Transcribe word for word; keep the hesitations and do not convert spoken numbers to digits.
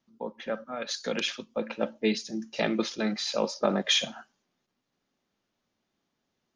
Football Club are a Scottish football club based in Cambuslang, South Lanarkshire.